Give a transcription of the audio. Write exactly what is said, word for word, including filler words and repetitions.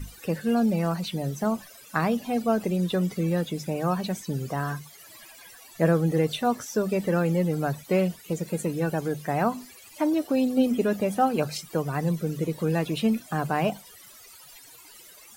이렇게 흘렀네요 하시면서 I have a dream 좀 들려주세요 하셨습니다. 여러분들의 추억 속에 들어있는 음악들 계속해서 이어가 볼까요? 삼육구이 님 비롯해서 역시 또 많은 분들이 골라주신 아바의